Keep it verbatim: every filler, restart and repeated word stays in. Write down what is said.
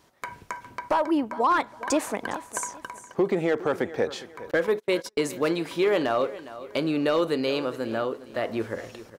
But we want different notes. Who can hear perfect pitch? Perfect pitch is when you hear a note and you know the name of the note that you heard.